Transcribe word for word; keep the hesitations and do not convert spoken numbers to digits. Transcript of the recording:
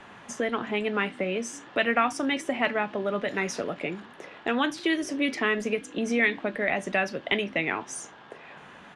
so they don't hang in my face, but it also makes the head wrap a little bit nicer looking. And once you do this a few times, it gets easier and quicker, as it does with anything else.